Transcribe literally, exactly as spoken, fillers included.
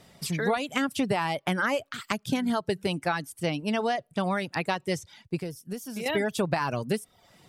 right after that. And I, I can't help but think God's saying, you know what? Don't worry. I got this, because this is a yeah. spiritual battle. This